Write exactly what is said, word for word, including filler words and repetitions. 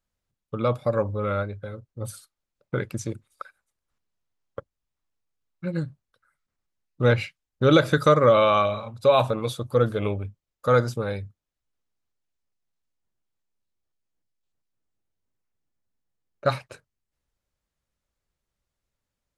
كلها بحر ربنا يعني، فاهم؟ بس فرق كتير. ماشي. بيقول لك في قارة بتقع في النصف الكرة الجنوبي، القارة دي اسمها ايه؟ تحت.